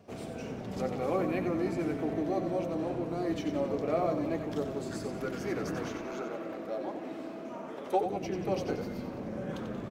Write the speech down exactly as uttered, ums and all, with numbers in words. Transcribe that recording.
Dakle, ove njegove izjave koliko god možda mogu naići na odobravanje nekoga ko se solidarizira s našim državama tamo, toliko će im to štetiti.